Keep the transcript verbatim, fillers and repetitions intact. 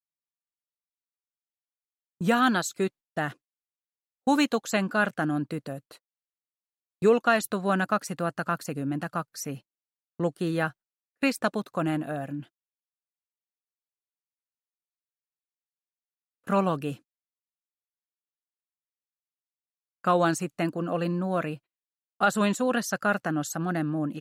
Jaana Skyttä. Huvituksen kartanon tytöt. Julkaistu vuonna kaksituhattakaksikymmentäkaksi. Lukija Krista Putkonen-Örn. Prologi. Kauan sitten, kun olin nuori, asuin suuressa kartanossa monen muun